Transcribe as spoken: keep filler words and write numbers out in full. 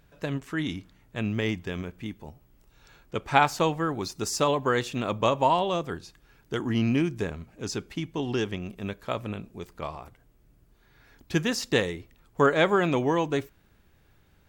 them free and made them a people. The Passover was the celebration above all others that renewed them as a people living in a covenant with God. To this day, wherever in the world they